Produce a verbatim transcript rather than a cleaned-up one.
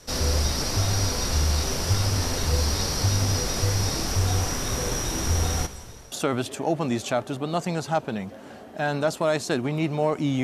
Service to open these chapters, but nothing is happening. And that's what I said, we need more E U